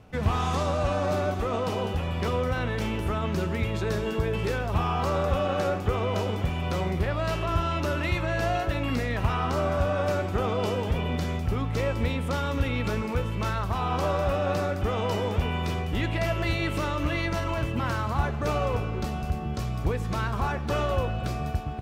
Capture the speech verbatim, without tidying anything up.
heart broke, you're running from the reason with your heart broke. Don't give up on believing in me, heart broke. Who kept me from leaving with my heart broke? You kept me from leaving with my heart broke, with my heart broke.